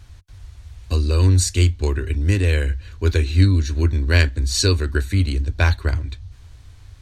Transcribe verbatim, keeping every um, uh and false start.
A lone skateboarder in midair with a huge wooden ramp and silver graffiti in the background.